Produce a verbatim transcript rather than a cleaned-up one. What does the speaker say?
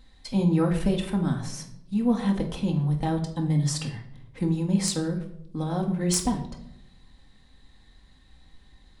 In your fate from us, you will have a king without a minister, whom you may serve, love, and respect.